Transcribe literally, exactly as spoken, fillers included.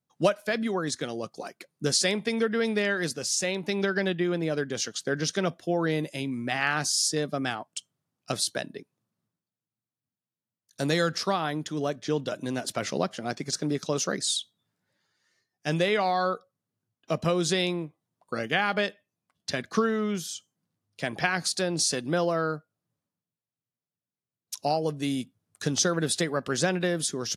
what February is going to look like. The same thing they're doing there is the same thing they're going to do in the other districts. They're just going to pour in a massive amount of spending. And they are trying to elect Jill Dutton in that special election. I think it's going to be a close race. And they are opposing Greg Abbott, Ted Cruz, Ken Paxton, Sid Miller, all of the conservative state representatives who are